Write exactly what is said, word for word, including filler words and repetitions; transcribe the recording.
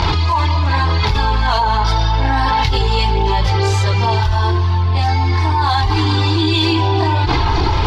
คนรักข้ารักเพียงงันสบายดังข้านี้